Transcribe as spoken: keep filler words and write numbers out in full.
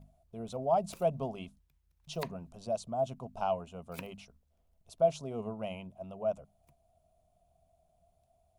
There is a widespread belief children possess magical powers over nature, especially over rain and the weather.